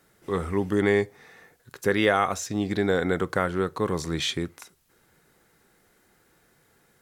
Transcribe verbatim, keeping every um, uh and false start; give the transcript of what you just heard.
hlubiny, které já asi nikdy ne, nedokážu jako rozlišit.